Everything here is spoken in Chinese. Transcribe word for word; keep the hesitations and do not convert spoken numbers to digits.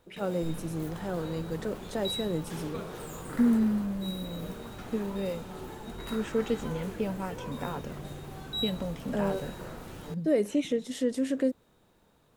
票类的基金，还有那个证债券的基金。嗯，对对对，就是说这几年变化挺大的，变动挺大的。呃、对，其实就是就是跟